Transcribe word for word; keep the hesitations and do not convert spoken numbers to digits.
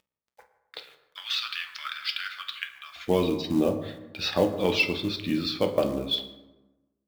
Außerdem war er stellvertretender Vorsitzender des Hauptausschusses dieses Verbandes.